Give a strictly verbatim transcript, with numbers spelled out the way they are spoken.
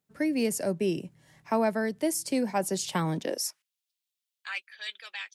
previous O B. However, this too has its challenges. I could go back